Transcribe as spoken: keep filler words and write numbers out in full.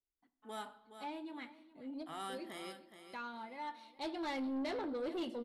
Wow. Ê nhưng mà nhưng mà Ờ gửi thiệt. trời ơi, ê nhưng mà nếu mà gửi thì cũng